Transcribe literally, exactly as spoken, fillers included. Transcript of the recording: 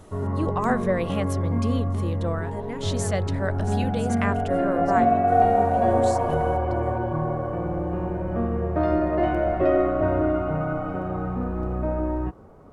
"You are very handsome indeed, Theodora," she said to her a few days after her arrival.